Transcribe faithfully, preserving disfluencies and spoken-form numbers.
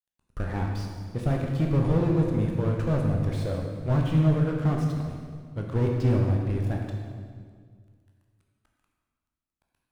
Perhaps, if I could keep her wholly with me for a twelvemonth or so, watching over her constantly, a great deal might be effected.